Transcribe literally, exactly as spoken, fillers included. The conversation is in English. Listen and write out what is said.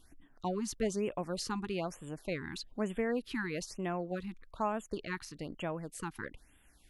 always busy over somebody else's affairs, was very curious to know what had caused the accident Joe had suffered.